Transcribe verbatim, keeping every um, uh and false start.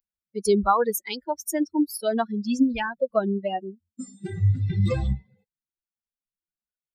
Mit dem Bau des Einkaufszentrums soll noch in diesem Jahr begonnen werden.